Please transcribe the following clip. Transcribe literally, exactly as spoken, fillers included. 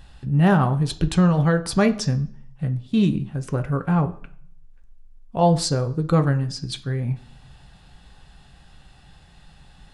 Now his paternal heart smites him, and he has let her out. Also, the governess is free.